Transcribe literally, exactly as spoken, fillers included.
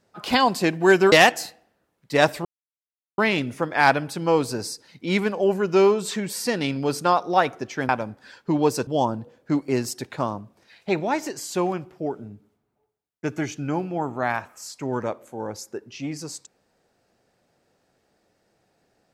counted where there yet death reigned from Adam to Moses, even over those whose sinning was not like the true Adam, who was the one who is to come. Hey, why is it so important that there's no more wrath stored up for us, that Jesus